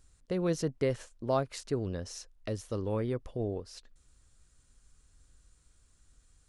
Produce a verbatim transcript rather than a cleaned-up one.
There was a death-like stillness as the lawyer paused.